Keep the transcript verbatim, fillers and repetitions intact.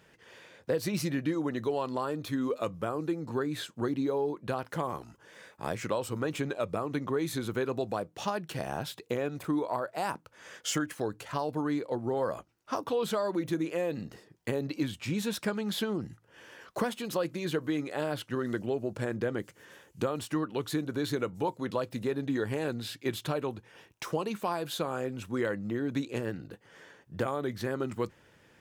That's easy to do when you go online to abounding grace radio dot com. I should also mention Abounding Grace is available by podcast and through our app. Search for Calvary Aurora. How close are we to the end? And is Jesus coming soon? Questions like these are being asked during the global pandemic. Don Stewart looks into this in a book we'd like to get into your hands. It's titled twenty-five Signs We Are Near the End. Don examines what